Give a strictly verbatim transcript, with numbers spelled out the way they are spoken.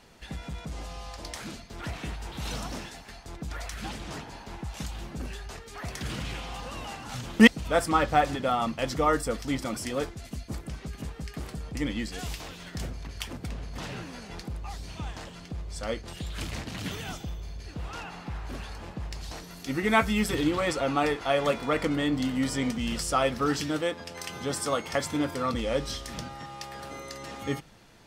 That's my patented um, edge guard, so please don't steal it. You're gonna use it. Psych. If you're gonna have to use it anyways, I might I like recommend you using the side version of it, just to like catch them if they're on the edge. If